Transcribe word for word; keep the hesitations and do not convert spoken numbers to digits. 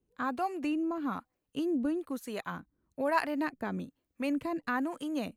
ᱟᱫᱚᱢ ᱫᱤᱱ ᱢᱟᱦᱟᱸ ᱤᱧ ᱵᱟᱹᱧ ᱠᱩᱥᱤᱭᱟᱜᱼᱟ ᱚᱲᱟᱜ ᱨᱮᱱᱟᱜ ᱠᱟᱹᱢᱤ, ᱢᱮᱱᱠᱷᱟᱱ ᱟᱱᱩ ᱤᱧᱮ